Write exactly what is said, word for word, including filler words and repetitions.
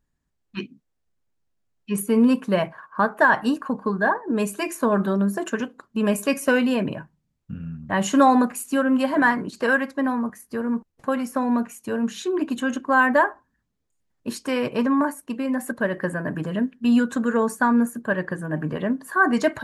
Kesinlikle. Hatta ilkokulda meslek sorduğunuzda çocuk bir meslek söyleyemiyor. Hmm. Yani şunu olmak istiyorum diye hemen işte öğretmen olmak istiyorum, polis olmak istiyorum. Şimdiki çocuklarda işte Elon Musk gibi nasıl para kazanabilirim? Bir YouTuber olsam nasıl para kazanabilirim? Sadece